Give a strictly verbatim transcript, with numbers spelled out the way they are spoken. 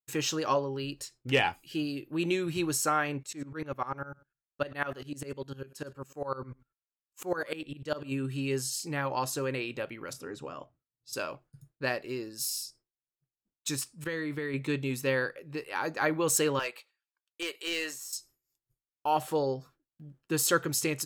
officially All Elite. Yeah. He we knew he was signed to Ring of Honor, but now that he's able to, to perform for A E W, he is now also an A E W wrestler as well. So that is just very, very good news there. I, I will say, like, it is awful, the circumstances